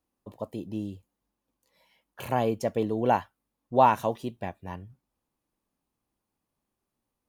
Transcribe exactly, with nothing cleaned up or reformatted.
ปกติดีใครจะไปรู้ล่ะว่าเขาคิดแบบนั้น